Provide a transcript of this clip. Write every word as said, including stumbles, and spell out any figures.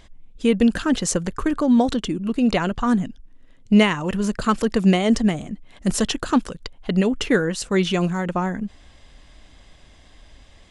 He had been conscious of the critical multitude looking down upon him. Now it was a conflict of man to man, and such a conflict had no terrors for his young heart of iron.